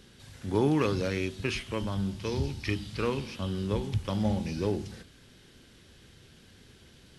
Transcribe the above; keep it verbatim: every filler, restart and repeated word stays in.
गौड़दये पुष्पवंतो चित्रौ संदौ तमोनिधौ।